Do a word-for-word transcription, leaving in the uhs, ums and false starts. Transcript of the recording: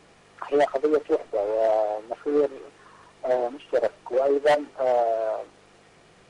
هي قضية وحدة ومصير مشترك، وأيضا